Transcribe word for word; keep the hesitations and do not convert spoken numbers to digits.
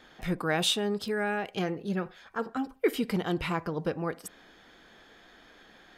progression, Kira. And, you know, I, I wonder if you can unpack a little bit more.